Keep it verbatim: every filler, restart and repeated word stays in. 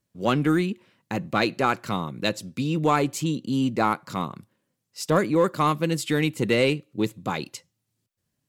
Wondery at byte dot com. That's B Y T E dot com. Start your confidence journey today with Byte.